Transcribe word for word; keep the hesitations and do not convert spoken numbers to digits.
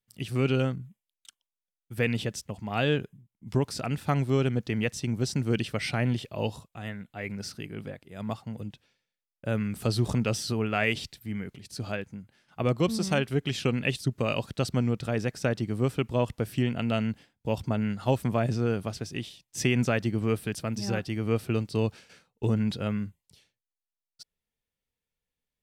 ich würde, wenn ich jetzt nochmal Brooks anfangen würde, mit dem jetzigen Wissen, würde ich wahrscheinlich auch ein eigenes Regelwerk eher machen und ähm, versuchen, das so leicht wie möglich zu halten. Aber GURPS mhm. ist halt wirklich schon echt super, auch dass man nur drei sechsseitige Würfel braucht. Bei vielen anderen braucht man haufenweise, was weiß ich, zehnseitige Würfel, zwanzigseitige ja. Würfel und so. Und ähm,